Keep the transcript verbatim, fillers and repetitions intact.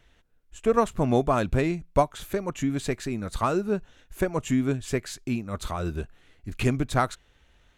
Støt os på MobilePay, box femogtyve seks enogtredive, femogtyve seks enogtredive. Et kæmpe tak